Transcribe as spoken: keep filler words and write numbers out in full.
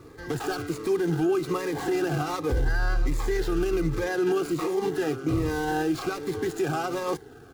Was dachtest du denn, wo ich meine Zähne habe? Ich seh schon, in dem Battle muss ich umdenken. Ja, ich schlag dich bis die Haare aus.